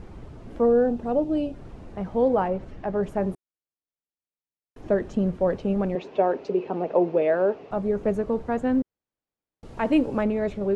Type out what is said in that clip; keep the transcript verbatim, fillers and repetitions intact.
for probably my whole life, ever since thirteen, fourteen, when you start to become like aware of your physical presence. I think my New Year's resolution